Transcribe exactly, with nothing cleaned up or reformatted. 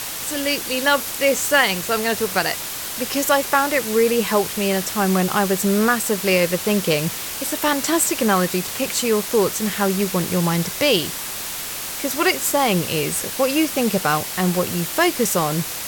absolutely loved this saying, so I'm going to talk about it. Because I found it really helped me in a time when I was massively overthinking. It's a fantastic analogy to picture your thoughts and how you want your mind to be. Because what it's saying is, what you think about and what you focus on